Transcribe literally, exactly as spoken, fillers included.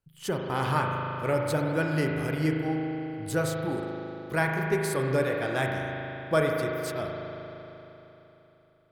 उच्च पाहाड र जङ्गलले भरिएको जसपुर प्राकृतिक सौन्दर्यका लागि परिचित छ।